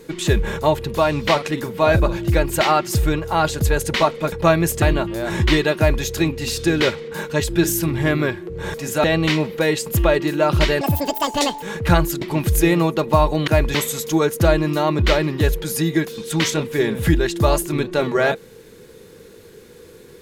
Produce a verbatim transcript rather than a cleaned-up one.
Hübchen, auf den Beinen wackelige Weiber. Die ganze Art ist für 'n Arsch, als wärst du Buttpack bei Mister Einer. Ja. Jeder Reim durchdringt die Stille, reicht bis zum Himmel. Diese Standing Ovations bei dir Lacher, denn kannst du Zukunft sehen oder warum reimt musstest du als deinen Namen deinen jetzt besiegelten Zustand wählen? Vielleicht warst du mit deinem Rap